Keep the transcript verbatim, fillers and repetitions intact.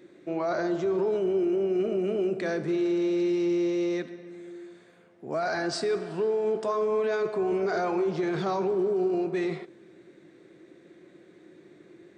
وأجر كبير وأسروا قولكم أو اجهروا به